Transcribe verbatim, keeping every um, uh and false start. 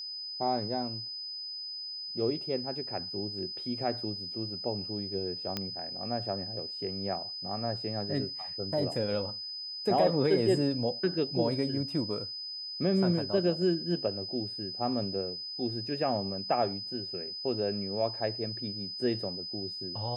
他很像有一天他去砍竹子，劈开竹子，竹子蹦出一个小女孩，然后那小女孩有仙药，然后那仙药就是长生不老。太扯了吧？这该不会也是某这个某一个 YouTuber？ 没有没有没有，这个是日本的故事，他们的故事就像我们大禹治水或者女娲开天辟地这一种的故事。哦。